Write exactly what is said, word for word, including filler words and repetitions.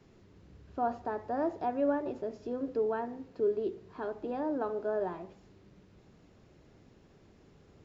for starters everyone is assumed to want to lead healthier longer lives